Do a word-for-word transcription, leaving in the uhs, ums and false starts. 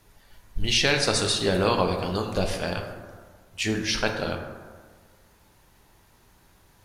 Michel s'associe alors avec un homme d'affaires, Jules Schreter.